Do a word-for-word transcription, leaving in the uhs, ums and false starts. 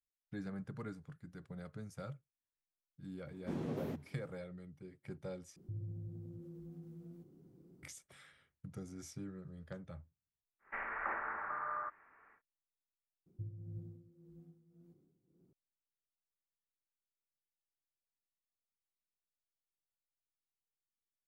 precisamente por eso, porque te pone a pensar y hay algo que realmente, ¿qué tal? si- Entonces sí, me, me encanta.